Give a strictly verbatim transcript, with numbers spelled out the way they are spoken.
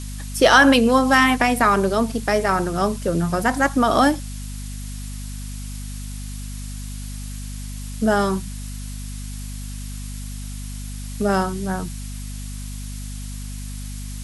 Chị ơi mình mua vai vai giòn được không? Thịt vai giòn được không? Kiểu nó có rắt rắt mỡ ấy. Vâng, vâng, vâng.